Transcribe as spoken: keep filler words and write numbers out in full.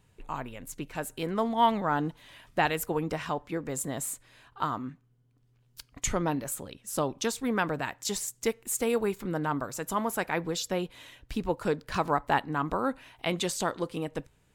audience, because in the long run, that is going to help your business um, tremendously. So just remember that. Just stick, stay away from the numbers. It's almost like I wish they people could cover up that number and just start looking at the